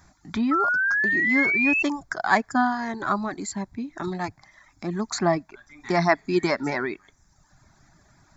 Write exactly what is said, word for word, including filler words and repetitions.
Do you you you, you think Aika and Ahmad is happy? I'm like, it looks like they're happy they're married.